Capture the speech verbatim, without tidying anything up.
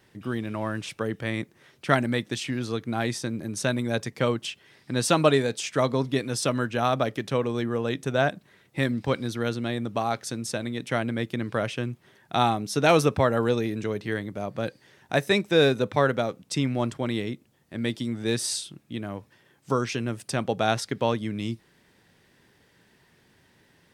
green and orange spray paint, trying to make the shoes look nice and, and sending that to Coach. And as somebody that struggled getting a summer job, I could totally relate to that. Him putting his resume in the box and sending it, trying to make an impression. Um, so that was the part I really enjoyed hearing about. But I think the the part about Team one twenty-eight and making this, you know, version of Temple basketball unique.